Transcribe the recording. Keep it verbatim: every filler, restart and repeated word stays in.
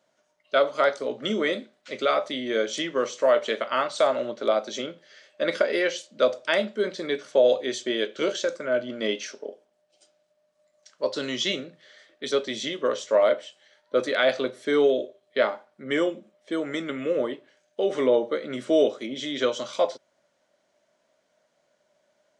Daarvoor ga ik er opnieuw in. Ik laat die uh, zebra stripes even aanstaan om het te laten zien. En ik ga eerst dat eindpunt in dit geval is weer terugzetten naar die natural. Wat we nu zien is dat die zebra stripes dat die eigenlijk veel, ja, veel, veel minder mooi overlopen in die vorige. Hier zie je zelfs een gat.